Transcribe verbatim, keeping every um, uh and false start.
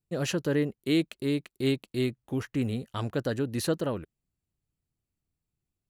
अशा तरेन एक एक एक एक गोश्टी न्ही आमकां ताच्यो दिसत रावल्यो.